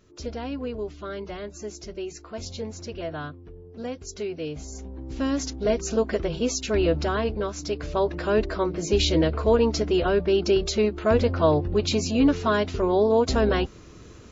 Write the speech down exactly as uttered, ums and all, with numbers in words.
Today we will find answers to these questions together. Let's do this. First, let's look at the history of diagnostic fault code composition according to the O B D two protocol, which is unified for all automakers.